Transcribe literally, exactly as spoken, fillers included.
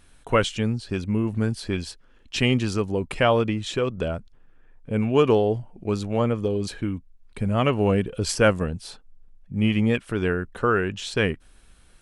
questions, his movements, his changes of locality showed that. And Woodhull was one of those who cannot avoid a severance, needing it for their courage's sake.